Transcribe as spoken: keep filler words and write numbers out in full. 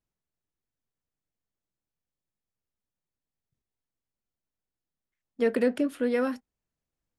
Yo creo que influye bastante.